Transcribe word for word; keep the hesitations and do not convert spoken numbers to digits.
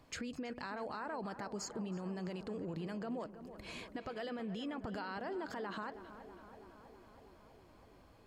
treatment araw-araw matapos uminom ng ganitong uri ng gamot. Napag-alaman din ng pag-aaral na kalahat